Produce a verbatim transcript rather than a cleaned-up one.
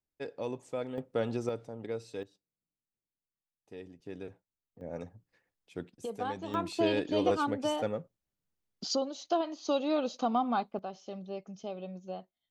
E, alıp vermek bence zaten biraz şey tehlikeli. Yani çok Ya bence istemediğim hem bir şeye yol tehlikeli hem açmak de istemem. sonuçta hani soruyoruz tamam mı arkadaşlarımıza, yakın çevremize.